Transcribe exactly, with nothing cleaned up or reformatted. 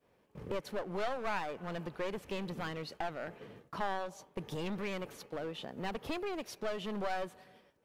It's what Will Wright, one of the greatest game designers ever, calls the Cambrian explosion. Now, the Cambrian explosion was